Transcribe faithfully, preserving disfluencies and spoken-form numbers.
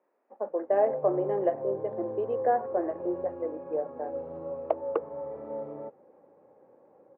Las facultades combinan las ciencias empíricas con las ciencias religiosas.